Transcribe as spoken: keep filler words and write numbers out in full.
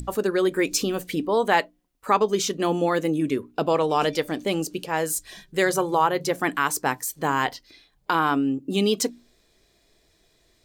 with a really great team of people that probably should know more than you do about a lot of different things, because there's a lot of different aspects that um, you need to